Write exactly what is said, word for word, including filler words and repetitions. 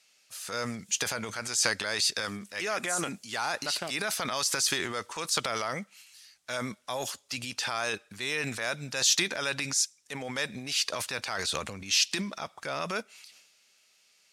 Ähm, Stefan, du kannst es ja gleich ähm, ergänzen. Ja, gerne. Ja, ich gehe davon aus, dass wir über kurz oder lang ähm, auch digital wählen werden. Das steht allerdings im Moment nicht auf der Tagesordnung. Die Stimmabgabe